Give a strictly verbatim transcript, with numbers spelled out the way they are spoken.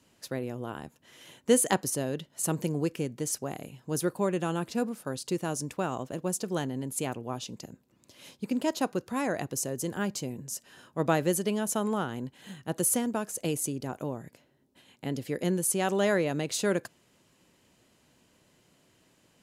Radio Live. This episode, Something Wicked This Way, was recorded on October first, two thousand twelve at West of Lenin in Seattle, Washington. You can catch up with prior episodes in iTunes or by visiting us online at the sandbox a c dot org. And if you're in the Seattle area, make sure to